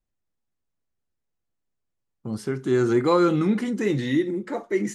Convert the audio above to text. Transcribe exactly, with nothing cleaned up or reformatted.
Com certeza. Igual eu nunca entendi, nunca pensei